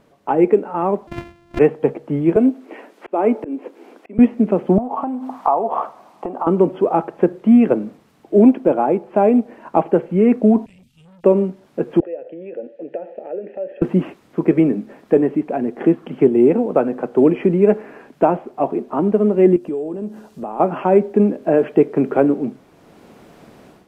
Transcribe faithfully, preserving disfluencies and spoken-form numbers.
Eigenart respektieren. Zweitens, Sie müssen versuchen, auch den anderen zu akzeptieren und bereit sein, auf das je Gute zu reagieren und das allenfalls für sich zu gewinnen. Denn es ist eine christliche Lehre oder eine katholische Lehre, dass auch in anderen Religionen Wahrheiten äh, stecken können und